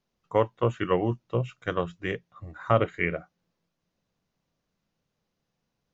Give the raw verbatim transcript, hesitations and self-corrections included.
cortos y robustos que los de Anhár gira.